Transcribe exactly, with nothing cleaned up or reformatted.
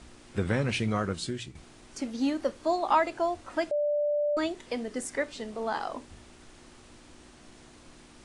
The Vanishing Art of Sushi. To view the full article, click the link in the description below.